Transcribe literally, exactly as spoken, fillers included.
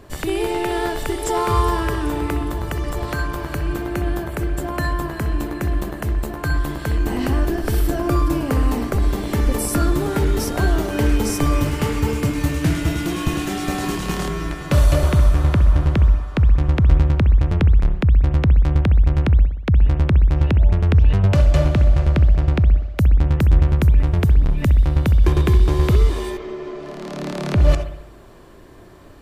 Fear of the dark. I have a phobia that someone's always